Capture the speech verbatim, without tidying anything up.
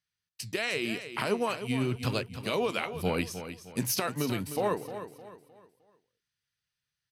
Today, I want you to let go of that voice and start moving forward.